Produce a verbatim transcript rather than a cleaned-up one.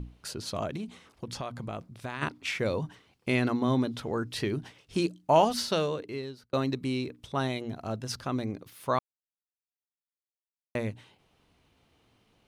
Society. We'll talk about that show in a moment or two. He also is going to be playing uh, this coming Friday